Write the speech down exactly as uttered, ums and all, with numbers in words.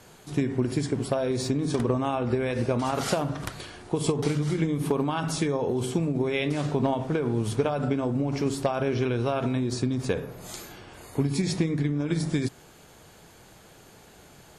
Policijske postaje Jesenice obravnavali devetega marca, ko so pridobili informacijo o sumu gojenja konoplje v zgradbi na območju stare železarne Jesenice. Policisti in kriminalisti